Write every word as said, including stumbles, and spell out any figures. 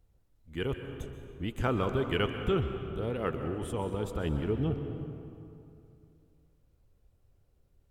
Grøtt. Vi kaller det grøtte, der elveoset hadde ei steingrunne.